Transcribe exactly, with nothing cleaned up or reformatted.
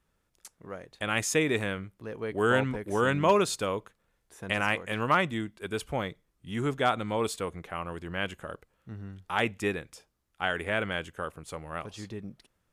Right. And I say to him, Litwick, we're in we're in Motostoke, and I and remind you at this point, you have gotten a Motostoke encounter with your Magikarp. Mm-hmm. I didn't. I already had a Magikarp from somewhere else. But you didn't